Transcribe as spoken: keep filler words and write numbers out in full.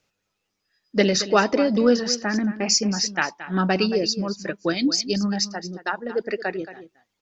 De les quatre, dues estan en pèssim estat, amb avaries molt freqüents i en un estat notable de precarietat.